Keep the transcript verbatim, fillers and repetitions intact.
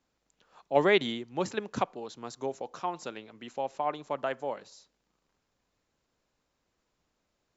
Already, Muslim couples must go for counseling before filing for divorce.